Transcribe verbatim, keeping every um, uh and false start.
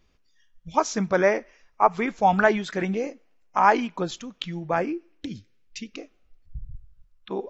बहुत सिंपल है, आप वही फॉर्मूला यूज करेंगे, I equals to Q by T, ठीक है। तो